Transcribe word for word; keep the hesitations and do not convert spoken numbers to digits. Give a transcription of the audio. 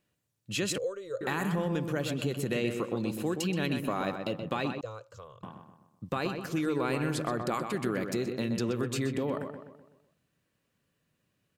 Just order your at-home impression kit today for only fourteen ninety-five at Byte dot com. Byte clear liners are doctor-directed and delivered to your door.